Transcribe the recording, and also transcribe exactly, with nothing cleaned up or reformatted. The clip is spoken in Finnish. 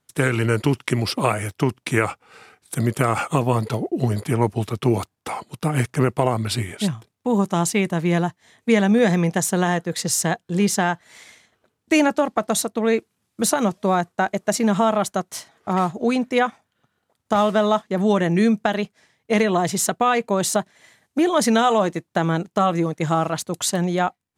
tieteellinen tutkimusaihe, tutkia, että mitä avantouinti lopulta tuottaa. Mutta ehkä me palaamme siihen sitten. Puhutaan siitä vielä, vielä myöhemmin tässä lähetyksessä lisää. Tiina Torppa, tuossa tuli sanottua, että, että sinä harrastat uh, uintia talvella ja vuoden ympäri erilaisissa paikoissa. Milloin sinä aloitit tämän talviuintiharrastuksen ja